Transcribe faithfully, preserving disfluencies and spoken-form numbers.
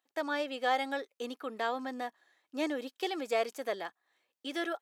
ശക്തമായ വികാരങ്ങൾ എനിക്കുണ്ടാവുമെന്ന് ഞാൻ ഒരിക്കലും വിചാരിച്ചതല്ല. ഇതൊരു